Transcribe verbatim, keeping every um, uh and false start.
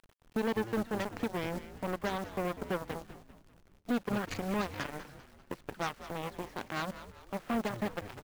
He led us into an empty room on the ground floor of the building. "Leave the match in my hands," whispered Ralph to me as we sat down. "I'll find out everything."